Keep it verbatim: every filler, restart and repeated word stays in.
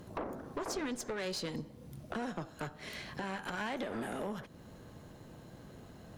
What's your inspiration? Oh, uh, I don't know.